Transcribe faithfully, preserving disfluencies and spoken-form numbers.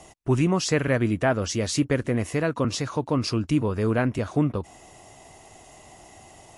Pudimos ser rehabilitados y así pertenecer al Consejo Consultivo de Urantia junto